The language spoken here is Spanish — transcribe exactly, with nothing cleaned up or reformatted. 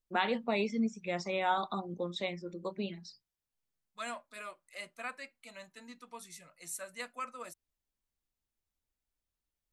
varios países ni siquiera se ha llegado a un consenso. ¿Tú qué opinas? Bueno, pero eh, espérate que no entendí tu posición. ¿Estás de acuerdo o